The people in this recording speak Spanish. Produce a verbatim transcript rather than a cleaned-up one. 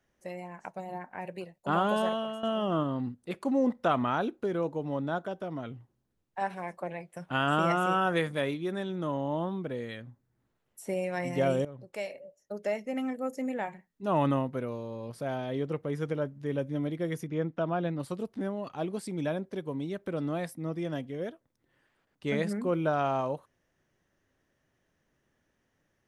te a, a poner a, a hervir, como a cocer, pues. Ah, es como un tamal, pero como naca tamal. Ajá, correcto. Sí, así. Ah, desde ahí viene el nombre. Sí, vaya Ya ahí. veo. ¿Qué? ¿Ustedes tienen algo similar? No, no, pero, o sea, hay otros países de, la- de Latinoamérica que sí tienen tamales. Nosotros tenemos algo similar entre comillas, pero no es, no tiene nada que ver, que es Ujú. con la hoja